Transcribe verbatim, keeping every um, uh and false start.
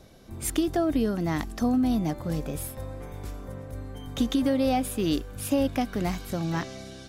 透き通るような透明な声です。聞き取れやすい正確な発音は